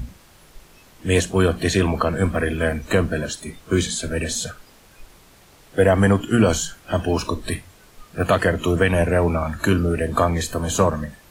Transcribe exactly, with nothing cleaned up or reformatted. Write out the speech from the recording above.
Mies pujotti silmukan ympärilleen kömpelösti hyisessä vedessä. Vedä minut ylös, hän puuskutti, ja takertui veneen reunaan kylmyyden kangistamin sormin.